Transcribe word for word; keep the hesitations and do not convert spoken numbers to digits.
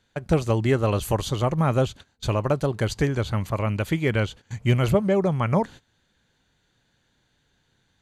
actes del Dia de les Forces Armades celebrat al Castell de Sant Ferran de Figueres i on es van veure menors